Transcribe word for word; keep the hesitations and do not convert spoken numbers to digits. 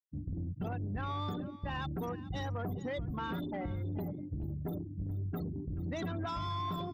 but none that would ever take my hand. Been a long